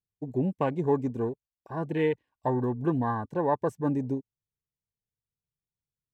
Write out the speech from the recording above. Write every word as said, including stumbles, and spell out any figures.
ಗುಂಪಾಗಿ ಹೋಗಿದ್ರು, ಆದ್ರೆ ಅವಳೊಬ್ಳು ಮಾತ್ರ ವಾಪಸ್ ಬಂದಿದ್ದು.